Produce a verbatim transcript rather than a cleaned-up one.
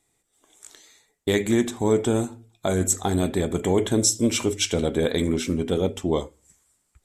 Er gilt heute als einer der bedeutendsten Schriftsteller der englischen Literatur.